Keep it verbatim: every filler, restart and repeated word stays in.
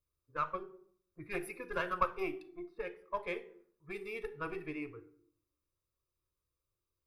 Example, if you execute the line number eight, it checks, okay, we need Naveen variable.